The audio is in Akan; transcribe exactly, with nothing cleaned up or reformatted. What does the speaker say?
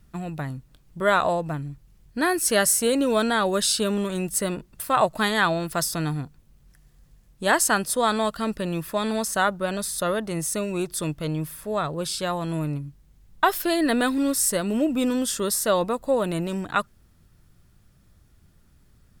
ho ban bra ɔba no nanti asie ni wɔn a wɔhyiam no ntem fa ɔkwan a wɔmfa so ne ho ya santo a no kampanimfo no saa bra no sɔre de nsɛm wei to mpanimfo a wɔhyia hɔ no anim afei na mahunu sɛ mumu binom suro sɛ ɔbɛkɔ wɔ n'anim